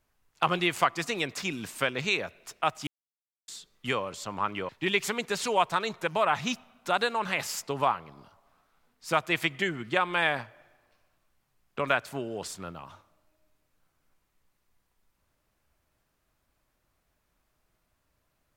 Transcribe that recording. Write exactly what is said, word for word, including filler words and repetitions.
Ja, men det är faktiskt ingen tillfällighet att Jesus gör som han gör. Det är liksom inte så att han inte bara hittade någon häst och vagn så att det fick duga med de där två åsnorna.